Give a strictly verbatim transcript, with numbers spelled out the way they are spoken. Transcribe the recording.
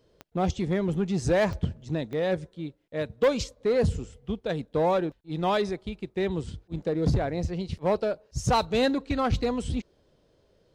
Nós tivemos no deserto de Negev, que é dois terços do território, e nós aqui que temos o interior cearense, a gente volta sabendo que nós temos